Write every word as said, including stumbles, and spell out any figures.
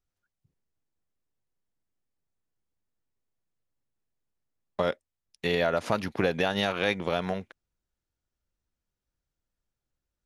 Ouais. Et à la fin, du coup, la dernière règle vraiment